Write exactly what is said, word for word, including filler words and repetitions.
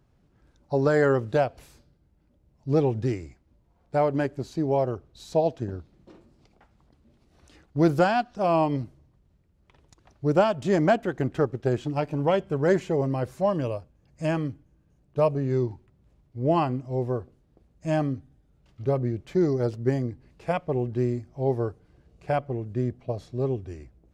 a layer of depth, little d. That would make the seawater saltier. With that, um, with that geometric interpretation, I can write the ratio in my formula, M W one over M W two, as being capital D over capital D plus little d.